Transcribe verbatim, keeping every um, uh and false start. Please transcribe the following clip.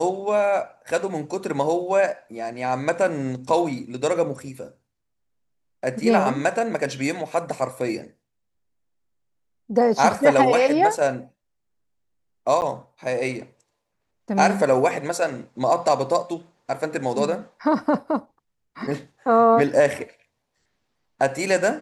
هو خده من كتر ما هو يعني عامة قوي لدرجة مخيفة. قتيل ياه. عامة ما كانش بيهمه حد حرفيا. ده شخصية عارفة لو واحد حقيقية؟ مثلا، اه حقيقية. عارفة تمام. لو واحد مثلا مقطع بطاقته، عارفة انت الموضوع مم. ده؟ من اه. الآخر. أتيلا ده